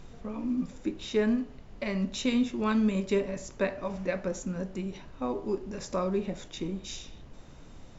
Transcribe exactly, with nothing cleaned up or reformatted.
from fiction and change one major aspect of their personality, how would the story have changed?